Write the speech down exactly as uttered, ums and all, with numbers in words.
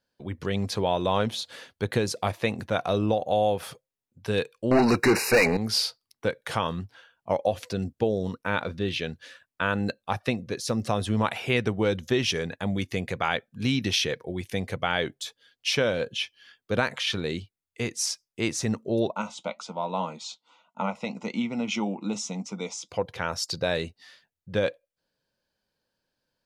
we bring to our lives, because I think that a lot of the all the good things that come are often born out of vision. And I think that sometimes we might hear the word vision and we think about leadership or we think about church, but actually it's it's in all aspects of our lives. And I think that even as you're listening to this podcast today, that